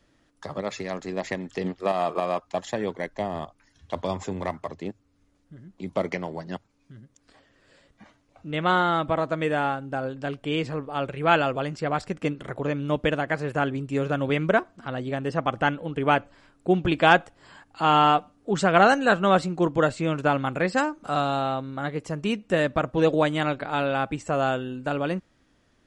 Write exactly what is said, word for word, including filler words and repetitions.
que a veure si els hi deixem temps d'adaptar-se, jo crec que, que poden fer un gran partit. Uh-huh. I per què no guanyar? Uh-huh. Anem a parlar també de, del, del que és el, el rival, el València Bàsquet, que recordem no perd a casa des del vint-i-dos de novembre a la Lliga Endesa, per tant un rival complicat. Uh, us agraden les noves incorporacions del Manresa uh, en aquest sentit, uh, per poder guanyar el, a la pista del, del València?